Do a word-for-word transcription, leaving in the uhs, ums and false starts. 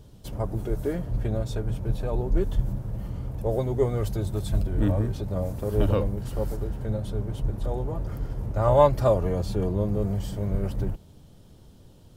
ფაკულტეტი ფინანსების სპეციალობით. ოღონდ უკვე უნივერსიტეტის დოცენტი ვიყავ, ისე დავამთავრე ეკონომიკის ფაკულტეტის ფინანსების სპეციალობა. დავამთავრე ასე ლონდონის უნივერსიტეტში.